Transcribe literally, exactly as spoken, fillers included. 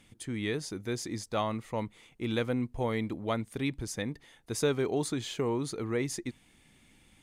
two years. This is down from eleven point one three percent. The survey also shows a race